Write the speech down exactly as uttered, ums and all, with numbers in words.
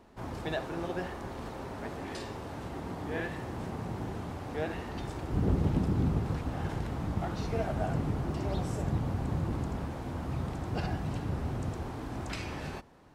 Spin that foot a little bit. Right there. Good. Good. Alright, just get out of that. Take a little sip.